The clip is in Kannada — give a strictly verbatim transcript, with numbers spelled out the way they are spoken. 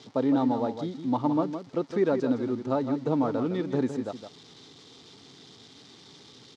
ಪರಿಣಾಮವಾಗಿ ಮಹಮ್ಮದ್ ಪೃಥ್ವಿರಾಜನ ವಿರುದ್ಧ ಯುದ್ಧ ಮಾಡಲು ನಿರ್ಧರಿಸಿದ.